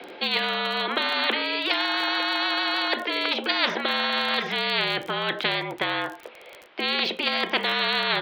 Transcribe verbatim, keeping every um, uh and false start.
Jo Maryja, tyś bez mazy poczęta, tyś piętna.